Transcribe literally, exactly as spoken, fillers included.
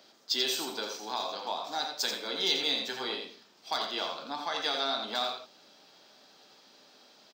结束的符号的话，那整个页面就会坏掉了。那坏掉当然你要